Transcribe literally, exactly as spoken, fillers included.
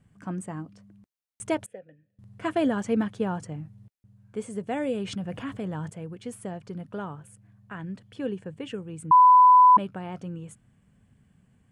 comes out. Step seven. Cafe Latte Macchiato. This is a variation of a cafe latte which is served in a glass and, purely for visual reasons, made by adding the